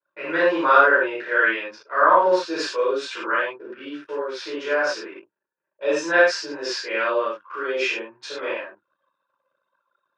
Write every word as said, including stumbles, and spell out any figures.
and many modern apiarians are almost disposed to rank the bee for sagacity as next in the scale of creation to man.